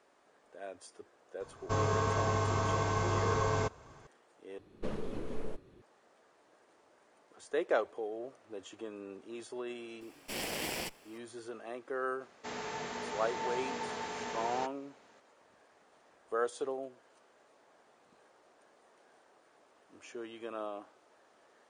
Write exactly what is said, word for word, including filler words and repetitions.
That's the that's what we're trying to achieve here. It, a stakeout pole that you can easily use as an anchor. It's lightweight, strong, versatile. I'm sure you're gonna